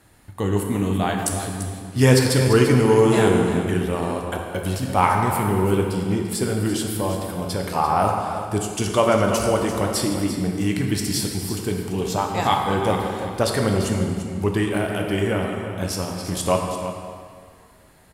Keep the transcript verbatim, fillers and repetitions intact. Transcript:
Går i luften med noget live. Ja, jeg skal til at breake noget, ja. Eller er, er virkelig bange for noget, eller de er selv nervøse for, at de kommer til at græde. Det, det skal godt være, at man tror, at det er godt tv, men ikke hvis de sådan fuldstændig bryder sammen. Ja. Der, der skal man jo sådan vurdere, at det her, altså skal vi stoppe.